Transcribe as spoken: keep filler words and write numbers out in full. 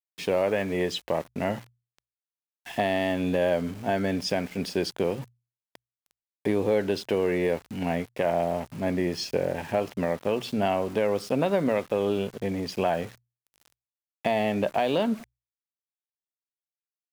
Shad and his partner. And um, I'm in San Francisco. You heard the story of Mike uh, and his uh, health miracles. Now, there was another miracle in his life. And I learned